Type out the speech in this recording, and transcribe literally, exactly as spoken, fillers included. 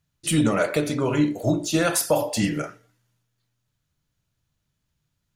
Elle se situe dans la catégorie routière sportive.